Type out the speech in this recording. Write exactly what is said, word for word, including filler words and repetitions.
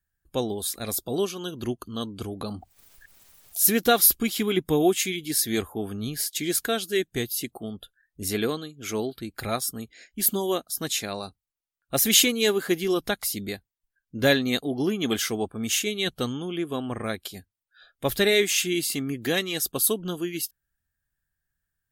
полос, расположенных друг над другом. Цвета вспыхивали по очереди сверху вниз через каждые пять секунд. Зеленый, желтый, красный и снова сначала. Освещение выходило так себе. Дальние углы небольшого помещения тонули во мраке. Повторяющееся мигание способно вывести